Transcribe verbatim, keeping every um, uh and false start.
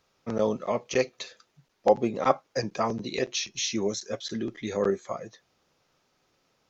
unknown object bobbing up and down the edge, she was absolutely horrified.